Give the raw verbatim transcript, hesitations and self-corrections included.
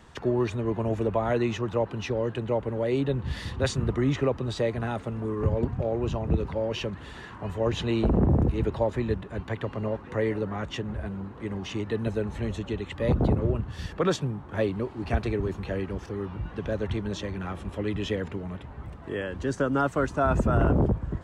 scores and they were going over the bar. These were dropping short and dropping wide, and listen, the breeze got up in the second half and we were all, always under the cosh, and unfortunately Eva Caulfield had, had picked up a knock prior to the match, and, and you know, she didn't have the influence that you'd expect, you know. And but listen, hey, no, we can't take it away from Kerryduff. They were the better team in the second half and fully deserved to win it. Yeah, just on that first half, um,